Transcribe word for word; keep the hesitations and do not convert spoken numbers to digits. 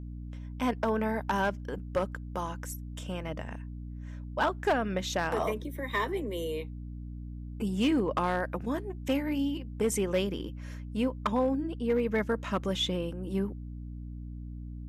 and owner of the Book Box Canada. Welcome, Michelle. Well, thank you for having me. You are one very busy lady. You own Erie River Publishing. You